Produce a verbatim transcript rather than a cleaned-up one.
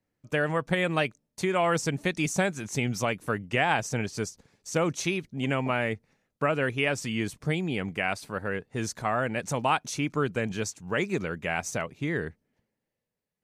there, and we're paying like two dollars and fifty cents, it seems like, for gas, and it's just so cheap. You know, my brother, he has to use premium gas for her, his car, and it's a lot cheaper than just regular gas out here.